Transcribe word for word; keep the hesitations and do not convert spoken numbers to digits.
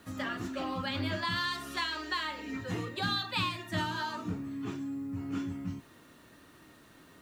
Start go when you lost somebody through your